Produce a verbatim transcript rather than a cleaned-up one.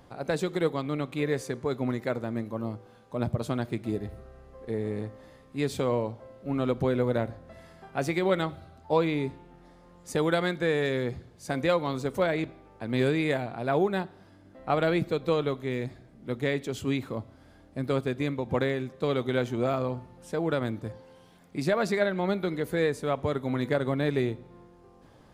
Hasta yo creo que cuando uno quiere se puede comunicar también con, con las personas que quiere. Eh, y eso uno lo puede lograr. Así que bueno, hoy seguramente Santiago cuando se fue ahí al mediodía, a la una, habrá visto todo lo que, lo que ha hecho su hijo en todo este tiempo por él, todo lo que lo ha ayudado, seguramente. Y ya va a llegar el momento en que Fede se va a poder comunicar con él y